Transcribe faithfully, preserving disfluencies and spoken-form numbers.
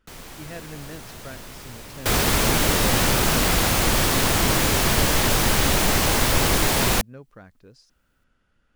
He had an immense practice in the temple. No practice.